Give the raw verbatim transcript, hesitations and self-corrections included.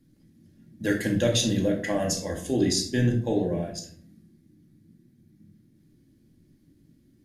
Their conduction electrons are fully spin polarized.